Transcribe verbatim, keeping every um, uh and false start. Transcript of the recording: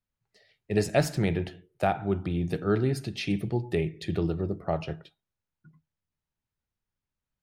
It is estimated that would be the earliest achievable date to deliver the project.